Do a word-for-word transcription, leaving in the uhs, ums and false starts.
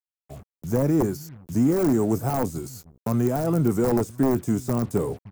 That is, the area with houses, on the island of El Espiritu Santo.